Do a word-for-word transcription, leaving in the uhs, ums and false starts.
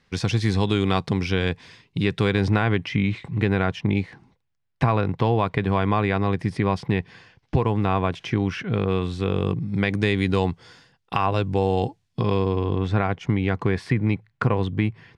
že sa všetci zhodujú na tom, že je to jeden z najväčších generačných talentov a keď ho aj mali analytici vlastne porovnávať či už s McDavidom alebo s hráčmi ako je Sidney Crosby,